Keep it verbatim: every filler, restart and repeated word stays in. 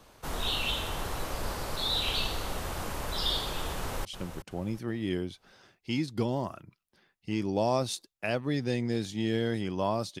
For twenty-three years, he's gone. He lost everything this year. He lost